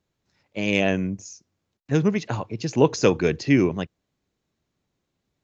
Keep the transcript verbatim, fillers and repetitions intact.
And those movies, oh, it just looks so good too. I'm like,